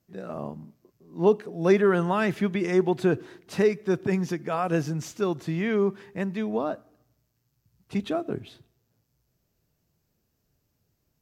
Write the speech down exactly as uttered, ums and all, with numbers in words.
um, look later in life, you'll be able to take the things that God has instilled to you and do what? Teach others.